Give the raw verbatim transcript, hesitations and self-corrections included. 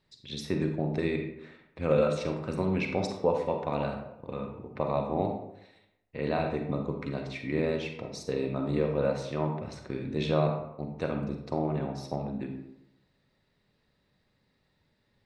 J'essaie de compter les relations présentes, mais je pense trois fois par là, euh, auparavant. Et là, avec ma copine actuelle, je pense que c'est ma meilleure relation parce que déjà, en termes de temps, on est ensemble